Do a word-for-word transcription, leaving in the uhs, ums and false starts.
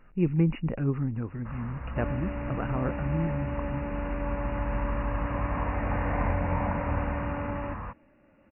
You've mentioned over and over again the covenant of our own